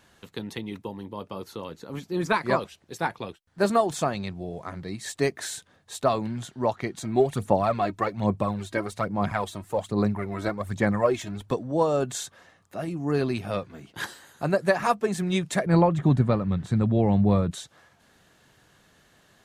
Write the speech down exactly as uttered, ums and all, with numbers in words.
of continued bombing by both sides. It was, it was that close. Yep. It's that close. There's an old saying in war, Andy: sticks, stones, rockets and mortar fire may break my bones, devastate my house and foster lingering resentment for generations, but words, they really hurt me. And th- there have been some new technological developments in the war on words.